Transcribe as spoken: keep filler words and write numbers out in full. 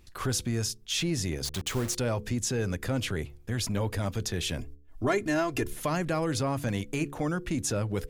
Crispiest, cheesiest Detroit-style pizza in the country. There's no competition. Right now, get five dollars off any eight-corner pizza with